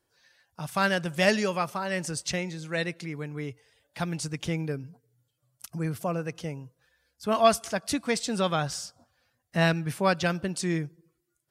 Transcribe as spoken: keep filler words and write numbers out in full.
I find that the value of our finances changes radically when we come into the kingdom. We follow the King. So I want to ask like two questions of us um, before I jump into